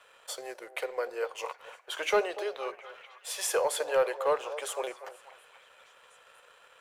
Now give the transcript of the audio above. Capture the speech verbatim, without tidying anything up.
Enseigner de quelle manière? Genre, est-ce que tu as une idée de si c'est enseigné à l'école, genre quels sont les